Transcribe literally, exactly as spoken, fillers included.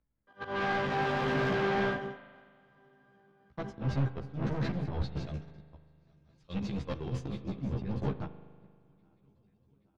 他曾经和孙中山朝夕相处，曾经和罗斯福并肩作战。